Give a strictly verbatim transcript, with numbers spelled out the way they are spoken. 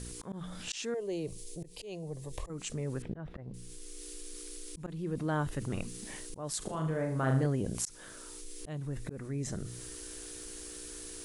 Oh, surely the king would have reproached me with nothing. But he would laugh at me while squandering my millions, and with good reason.